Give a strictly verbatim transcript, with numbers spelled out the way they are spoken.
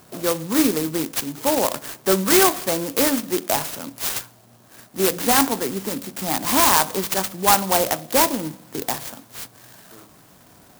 you're really reaching for. The real thing is the essence. The example that you think you can't have is just one way of getting the essence.